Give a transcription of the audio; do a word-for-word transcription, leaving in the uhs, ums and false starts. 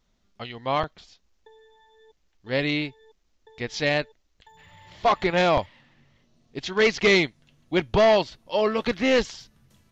On your marks. Ready. Get set. Fucking hell. It's a race game. With balls. Oh, look at this.